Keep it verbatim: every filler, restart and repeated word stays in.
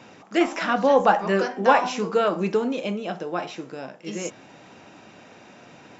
That's carbo but the white sugar we don't need any of the white sugar is it